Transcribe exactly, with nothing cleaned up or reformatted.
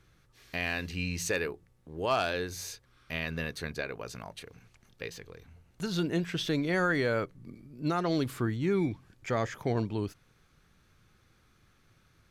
And he said it was, and then it turns out it wasn't all true, basically. This is an interesting area, not only for you, Josh Kornbluth.